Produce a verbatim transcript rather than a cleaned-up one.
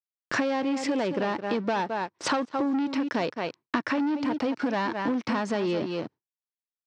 खायारि सोलायग्रा एबा साउथप'लनि थाखाय आखाइनि थाथायफोरा उल्था जायो।